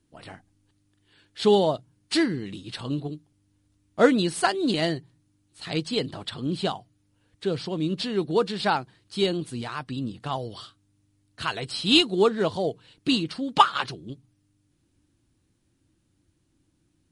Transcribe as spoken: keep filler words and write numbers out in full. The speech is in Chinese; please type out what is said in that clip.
我这儿，说治理成功，而你三年才见到成效，这说明治国之上姜子牙比你高啊！看来齐国日后必出霸主。